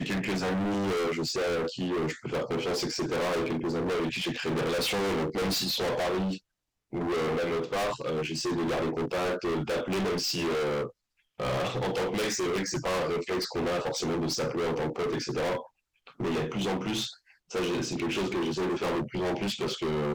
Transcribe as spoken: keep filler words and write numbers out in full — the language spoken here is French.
quelques amis, euh, je sais à qui euh, je peux faire confiance, et cetera. Et quelques amis avec qui j'ai créé des relations. Donc même s'ils sont à Paris ou euh, même autre part, euh, j'essaie de garder contact, euh, d'appeler, même si euh, euh, en tant que mec, c'est vrai que c'est pas un réflexe qu'on a forcément de s'appeler en tant que pote, et cetera. Mais il y a de plus en plus, ça c'est quelque chose que j'essaie de faire de plus en plus parce que